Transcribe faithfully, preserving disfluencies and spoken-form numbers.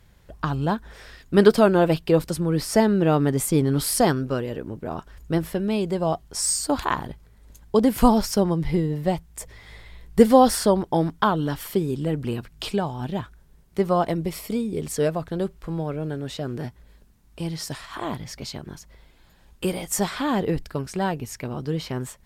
alla. Men då tar det några veckor, oftast mår du sämre av medicinen och sen börjar du må bra. Men för mig det var så här. Och det var som om huvudet, det var som om alla filer blev klara. Det var en befrielse och jag vaknade upp på morgonen och kände, är det så här det ska kännas? Är det så här utgångsläget ska vara? Då det känns